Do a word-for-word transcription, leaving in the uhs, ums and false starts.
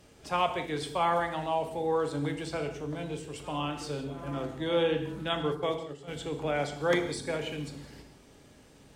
topic is firing on all fours, and we've just had a tremendous response and, and a good number of folks in our Sunday school class. Great discussions.